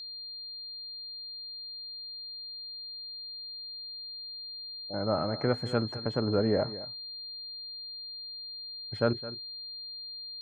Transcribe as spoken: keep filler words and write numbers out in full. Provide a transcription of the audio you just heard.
لا انا كده فشلت فشل ذريع. فشلت.